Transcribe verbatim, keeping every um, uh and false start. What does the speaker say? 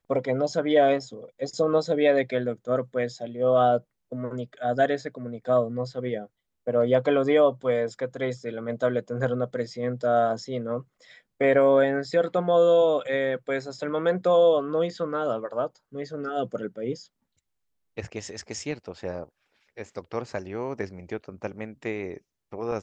porque no sabía eso. Eso no sabía de que el doctor pues salió a, comunic- a dar ese comunicado, no sabía. Pero ya que lo dio, pues qué triste y lamentable tener una presidenta así, ¿no? Pero en cierto modo, eh, pues hasta el momento no hizo nada, ¿verdad? No hizo nada por el país. Es que es, es que es cierto, o sea, este doctor salió, desmintió totalmente todas